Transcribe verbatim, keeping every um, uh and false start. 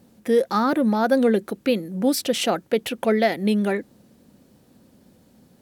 ஆறு மாதங்களுக்குப் பின் booster shot பெற்றுக்கொள்ள நீங்கள்